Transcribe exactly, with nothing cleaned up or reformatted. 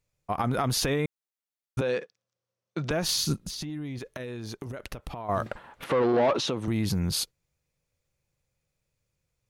I'm I'm saying that this series is ripped apart for lots of reasons.